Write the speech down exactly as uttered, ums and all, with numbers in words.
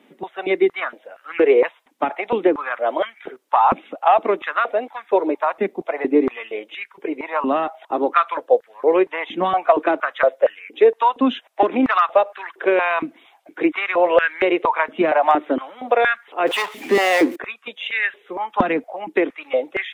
pus în evidență. În rest, Partidul de Guvernământ, P A S, a procedat în conformitate cu prevederile legii cu privire la avocatul poporului, deci nu a încălcat această lege. Totuși, pornind de la faptul că criteriul meritocrației a rămas în umbră, aceste critici sunt oarecum pertinente și